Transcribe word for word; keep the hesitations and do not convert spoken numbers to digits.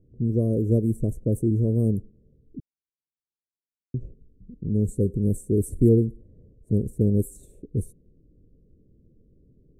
já, já disse, acho que vai sair Giovanni. Não sei, tenho esse, esse feeling. São, são esses, esses